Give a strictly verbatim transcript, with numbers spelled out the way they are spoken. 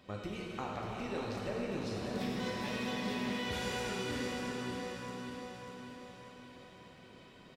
Matí a partir de les deu i mitja.